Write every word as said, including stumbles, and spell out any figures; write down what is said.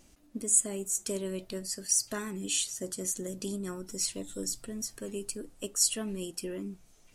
Besides derivatives of Spanish, such as Ladino, this refers principally to Extremaduran.